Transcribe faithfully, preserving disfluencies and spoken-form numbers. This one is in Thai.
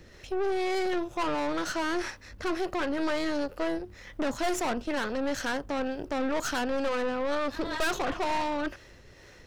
พี่เมย์ขอร้องนะคะทำให้ก่อนได้ไหมอ่ะก็เดี๋ยวค่อยสอนทีหลังได้ไหมคะตอนตอนลูกค้าน้อยๆแล้วว่าไปขอโทษ